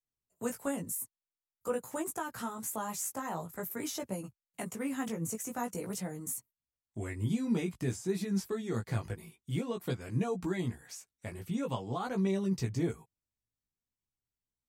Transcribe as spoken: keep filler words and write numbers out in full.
with Quince. Go to quince.com slash style for free shipping and three sixty-five day returns. When you make decisions for your company, you look for the no-brainers. And if you have a lot of mailing to do,